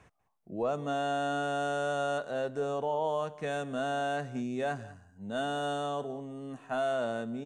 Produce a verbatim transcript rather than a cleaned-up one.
وما أدراك ما هي نار حامية